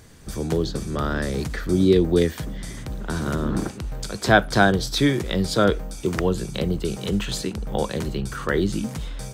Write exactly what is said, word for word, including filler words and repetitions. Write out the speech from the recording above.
for most of my career with um, Tap Titanus two, and so it wasn't anything interesting or anything crazy.